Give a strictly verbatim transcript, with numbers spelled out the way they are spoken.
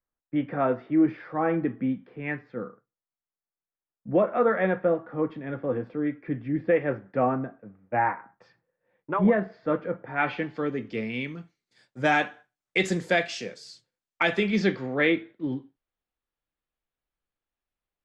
because he was trying to beat cancer. What other N F L coach in N F L history could you say has done that? No he one. has such a passion for the game that it's infectious. I think he's a great